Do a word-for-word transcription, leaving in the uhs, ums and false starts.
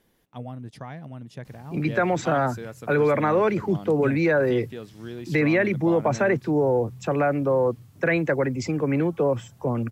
Invitamos a, al gobernador y justo volvía de, de Vial y pudo pasar, estuvo charlando treinta, cuarenta y cinco minutos con